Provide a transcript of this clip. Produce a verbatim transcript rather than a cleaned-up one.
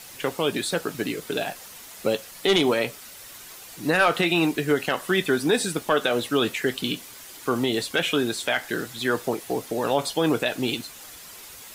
which I'll probably do a separate video for that. But anyway, now taking into account free throws, and this is the part that was really tricky for me, especially this factor of zero point four four, and I'll explain what that means.